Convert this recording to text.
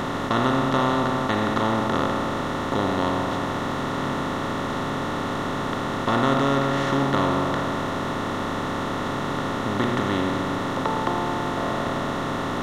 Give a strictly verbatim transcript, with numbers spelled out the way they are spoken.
Ananda and Ganga, coma. Another shootout between